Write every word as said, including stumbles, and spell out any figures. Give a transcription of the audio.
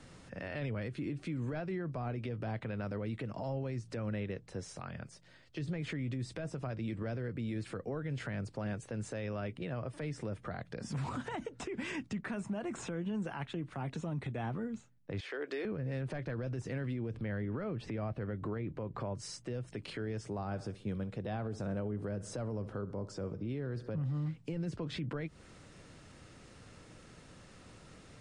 Anyway, if you if you'd rather your body give back in another way, you can always donate it to science. Just make sure you do specify that you'd rather it be used for organ transplants than, say, like, you know, a facelift practice. What? Do, do cosmetic surgeons actually practice on cadavers? They sure do. And in fact, I read this interview with Mary Roach, the author of a great book called Stiff, The Curious Lives of Human Cadavers. And I know we've read several of her books over the years, but mm-hmm. in this book, she breaks